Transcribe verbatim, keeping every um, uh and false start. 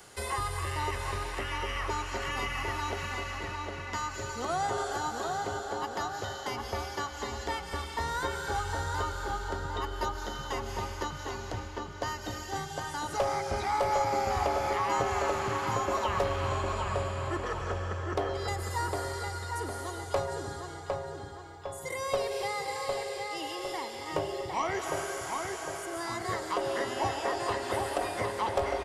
Suara